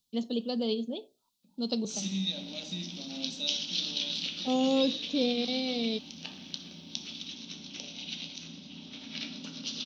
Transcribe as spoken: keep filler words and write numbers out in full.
¿Y las películas de Disney? ¿No te gustan? Sí, algo así, como esas. Ok.